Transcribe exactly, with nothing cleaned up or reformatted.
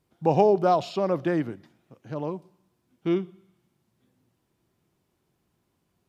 Behold, thou son of David. Hello? Who?